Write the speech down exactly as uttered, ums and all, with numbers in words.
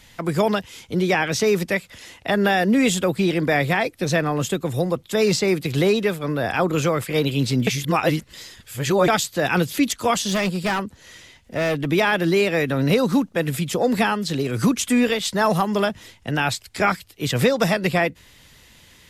begonnen in de jaren zeventig. En uh, nu is het ook hier in Bergijk. Er zijn al een stuk of honderdtweeënzeventig leden van de ouderenzorgvereniging die verzorgd aan het fietscrossen zijn gegaan. Uh, de bejaarden leren dan heel goed met hun fietsen omgaan. Ze leren goed sturen, snel handelen. En naast kracht is er veel behendigheid.